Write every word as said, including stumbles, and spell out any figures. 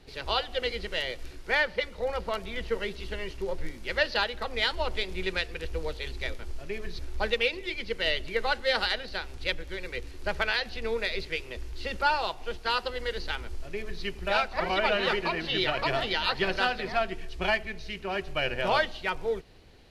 Hold dem ikke tilbage. Hvad er fem kroner for en lille turist i sådan en stor by? Ja, vel, så er de kommet nærmere den lille mand med det store selskab. Og det vil... Hold dem endelig ikke tilbage. De kan godt være her alle sammen til at begynde med. Der falder altid nogen af i svingene. Sid bare op, så starter vi med det samme. Og det vil sige plads. Ja, kom til mig. Kom til jer. Kom til jer. Ja, så er det, så er det. Sprechen Sie Deutsch, meine Herren. Deutsch, jawohl.